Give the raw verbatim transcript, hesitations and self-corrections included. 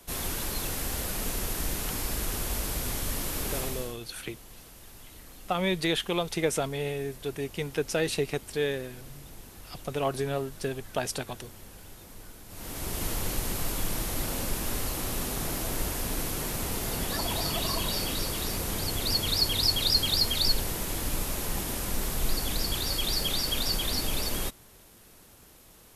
এটা হলো ফ্রি। তা আমি জিজ্ঞেস করলাম ঠিক আছে আমি যদি কিনতে চাই সেই ক্ষেত্রে আপনাদের অরিজিনাল যে প্রাইসটা কত।